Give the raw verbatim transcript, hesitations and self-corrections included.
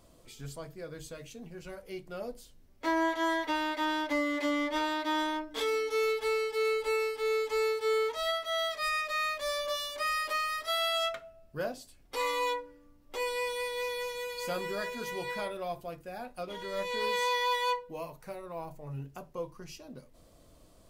It's just like the other section. Here's our eight notes. Rest. Some directors will cut it off like that. Other directors will cut it off on an up bow crescendo.